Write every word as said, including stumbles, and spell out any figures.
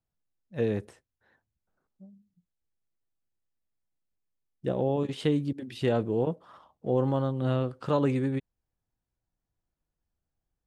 Evet. Ya o şey gibi bir şey abi o. Ormanın e, kralı gibi bir